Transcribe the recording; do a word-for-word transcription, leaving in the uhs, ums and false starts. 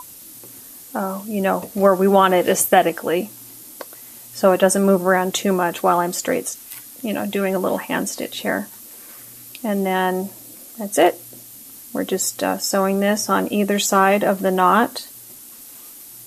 uh, you know, where we want it aesthetically. So it doesn't move around too much while I'm straight, you know, doing a little hand stitch here. And then that's it. We're just uh, sewing this on either side of the knot.